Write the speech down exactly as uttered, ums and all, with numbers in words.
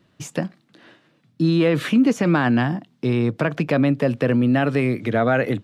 Y el fin de semana, eh, prácticamente al terminar de grabar el